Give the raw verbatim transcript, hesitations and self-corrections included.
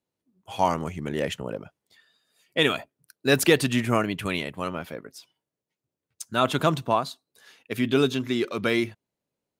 harm or humiliation or whatever. Anyway, let's get to Deuteronomy twenty-eight, one of my favorites. Now it shall come to pass, if you diligently obey